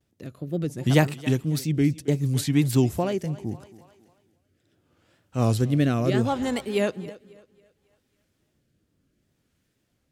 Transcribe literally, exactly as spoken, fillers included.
Jako vůbec nechápu. Jak, jak, musí být, jak musí být zoufalej ten kluk? A zvedni mi náladu. Já hlavně... Ne, já,